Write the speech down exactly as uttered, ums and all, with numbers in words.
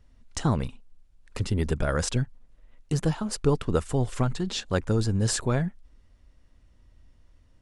"Tell me," continued the barrister, "is the house built with a full frontage like those in this square?"